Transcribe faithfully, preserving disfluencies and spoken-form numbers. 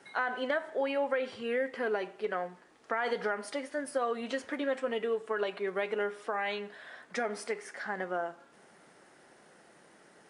um, enough oil right here to like, you know, fry the drumsticks. And so you just pretty much want to do it for like your regular frying drumsticks kind of a